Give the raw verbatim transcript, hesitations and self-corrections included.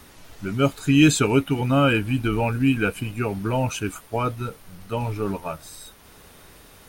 Le meurtrier se retourna et vit devant lui la figure blanche et froide d'Enjolras.